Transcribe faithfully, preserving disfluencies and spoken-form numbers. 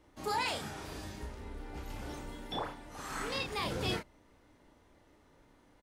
Play! Midnight!